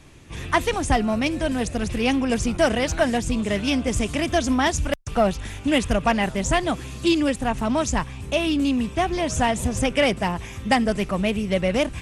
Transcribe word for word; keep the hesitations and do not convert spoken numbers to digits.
Hacemos al momento nuestros triángulos y torres con los ingredientes secretos más frescos, nuestro pan artesano y nuestra famosa e inimitable salsa secreta, dando de comer y de beber